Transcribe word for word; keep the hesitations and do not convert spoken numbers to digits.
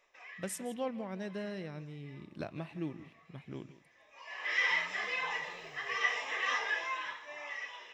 بس موضوع المعاناة ده يعني لأ، محلول، محلول.